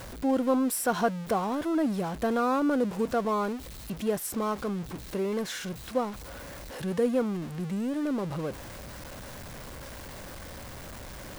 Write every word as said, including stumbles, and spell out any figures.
पूर्वं सः दारुणयातनाम् अनुभूतवान् इति अस्माकं पुत्रेण श्रुत्वा हृदयं विदीर्णम् अभवत्।